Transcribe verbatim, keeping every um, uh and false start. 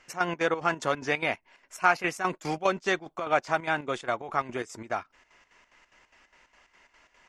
상대로 한 전쟁에 사실상 두 번째 국가가 참여한 것이라고 강조했습니다.